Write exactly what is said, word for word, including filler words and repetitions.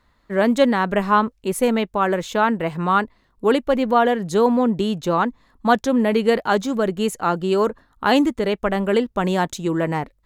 Ranjan Abraham, இசையமைப்பாளர் Shawn Rahman, ஒளிப்பதிவாளர் ஜோமோன் டி.ஜான் மற்றும் நடிகர் அஜு வர்கீஸ் ஆகியோர் ஐந்து திரைப்படங்களில் பணியாற்றியுள்ளனர்.